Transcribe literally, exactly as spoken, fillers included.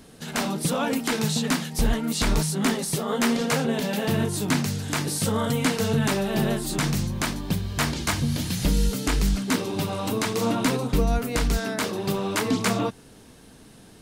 هوا تاریکه بشه تنگ میشه واسه من یه ثانیه داره تو یه ثانیه داره تو